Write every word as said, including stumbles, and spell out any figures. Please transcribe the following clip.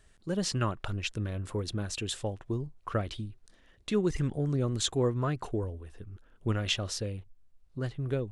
"Let us not punish the man for his master's fault, Will," cried he. "Deal with him only on the score of my quarrel with him, when I shall say, 'Let him go.'"